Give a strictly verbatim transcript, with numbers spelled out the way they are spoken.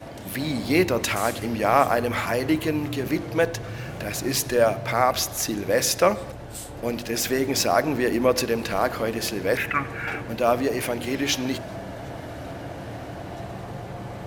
wie jeder Tag im Jahr einem Heiligen gewidmet. Das ist der Papst Silvester. Und deswegen sagen wir immer zu dem Tag heute Silvester. Und da wir Evangelischen nicht